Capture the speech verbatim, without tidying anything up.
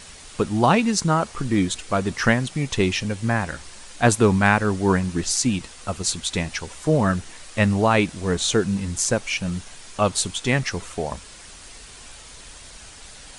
But light is not produced by the transmutation of matter, as though matter were in receipt of a substantial form, and light were a certain inception of substantial form.